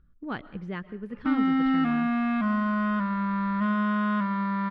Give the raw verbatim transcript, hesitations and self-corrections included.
What exactly was the cause of the turmoil?